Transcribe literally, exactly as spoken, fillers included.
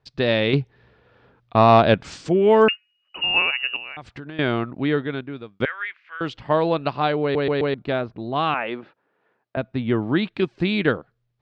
Day uh, at four afternoon. We are going to do the very first Harland Highway podcast live at the Eureka Theater.